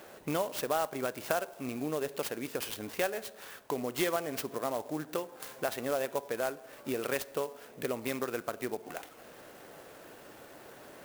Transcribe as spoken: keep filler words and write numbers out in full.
No se va a privatizar ninguno de estos servicios esenciales, como llevan en su programa oculto la señora de Cospedal y el resto de los miembros del Partido Popular.